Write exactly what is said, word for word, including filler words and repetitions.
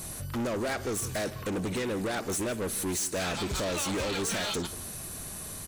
No, rap was, at, in the beginning, rap was never freestyle because you always had to